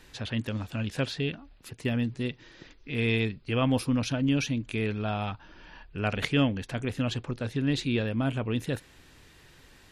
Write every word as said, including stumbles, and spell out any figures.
A internacionalizarse. Efectivamente, eh, llevamos unos años en que la, la región está creciendo las exportaciones y además la provincia